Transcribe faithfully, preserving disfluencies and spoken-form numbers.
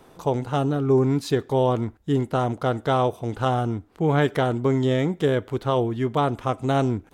ของท่านอรุณเสียก่อนอิงตามการกล่าวของท่านผู้ให้การเบิ่งแย้งแก่ผู้เฒ่าอยู่บ้านพักนั้น